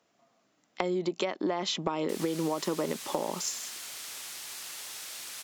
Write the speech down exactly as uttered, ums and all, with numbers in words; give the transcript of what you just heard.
and you get lashed by rainwater when it pours.